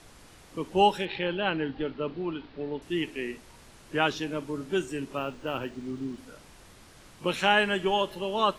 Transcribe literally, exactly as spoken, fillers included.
كوخي خيلان الجردبول البوليطيقي ياشنا بربزن فاداها جلولوتا بخاينة جوات روات